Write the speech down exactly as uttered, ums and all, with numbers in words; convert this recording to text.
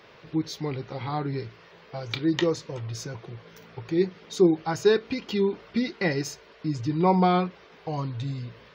put small letter R here as the radius of the circle. Okay, so I said P Q P S is the normal on the